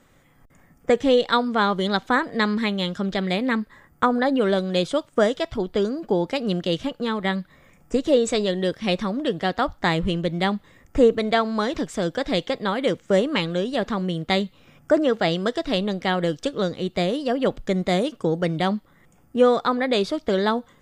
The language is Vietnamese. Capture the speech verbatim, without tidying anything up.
Từ khi ông vào Viện Lập pháp năm hai không không năm, ông đã nhiều lần đề xuất với các thủ tướng của các nhiệm kỳ khác nhau rằng chỉ khi xây dựng được hệ thống đường cao tốc tại huyện Bình Đông, thì Bình Đông mới thực sự có thể kết nối được với mạng lưới giao thông miền Tây. Có như vậy mới có thể nâng cao được chất lượng y tế, giáo dục, kinh tế của Bình Đông. Dù ông đã đề xuất từ lâu,